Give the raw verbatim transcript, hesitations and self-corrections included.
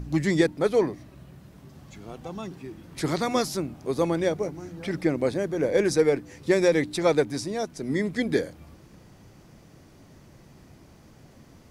gücün yetmez olur. Çıkartamam ki. Çıkartamazsın. O zaman ne yapar? Ya. Türkiye'nin başına böyle eli sever yenerek çıkartırsın yatsın. Mümkün de.